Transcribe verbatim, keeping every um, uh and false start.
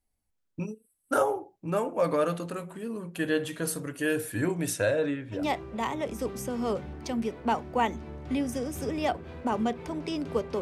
Hum, Não, não, agora eu tô tranquilo. Queria dicas sobre o quê? Filme, série, Khai viagem. nhận đã lợi dụng sơ hở trong việc bảo quản, lưu giữ dữ liệu, bảo mật thông tin của tổ